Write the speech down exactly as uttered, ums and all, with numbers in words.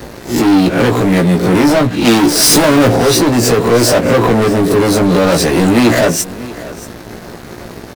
i prekomjerni turizam i sve one posljedice koje sa prekomjernim turizmom dolaze. Jer vi kad